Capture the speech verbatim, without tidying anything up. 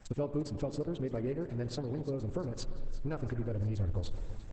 The felt boots and felt slippers made by Jaeger, and then summer wind clothes and ferments. Nothing could be better than these articles.